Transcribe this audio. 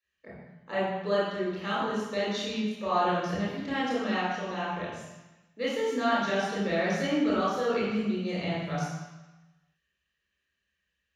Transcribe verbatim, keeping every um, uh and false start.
I've bled through countless bed sheets, bottoms, and a few times on my actual mattress. This is not just embarrassing, but also inconvenient and frustrating.